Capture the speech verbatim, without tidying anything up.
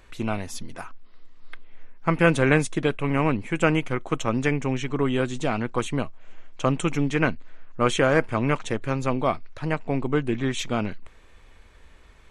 비난했습니다. 한편 젤렌스키 대통령은 휴전이 결코 전쟁 종식으로 이어지지 않을 것이며 전투 중지는 러시아의 병력 재편성과 탄약 공급을 늘릴 시간을